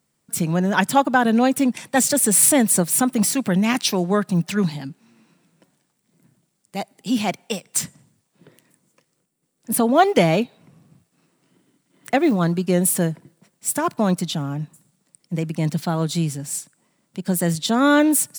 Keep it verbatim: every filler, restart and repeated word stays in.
When I talk about anointing, that's just a sense of something supernatural working through him. That he had it. And so one day, everyone begins to stop going to John, and they begin to follow Jesus. Because as John's